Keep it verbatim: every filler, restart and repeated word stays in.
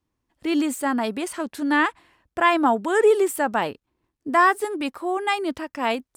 Release जानाय बे सावथुना प्राइमआवबो रिलिज जाबाय! दा जों बेखौ नायनो थाखाय